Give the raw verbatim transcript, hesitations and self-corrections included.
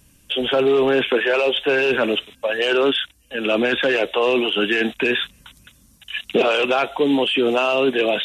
Un saludo muy especial a ustedes, a los compañeros en la mesa y a todos los oyentes. La verdad, conmocionado y devastado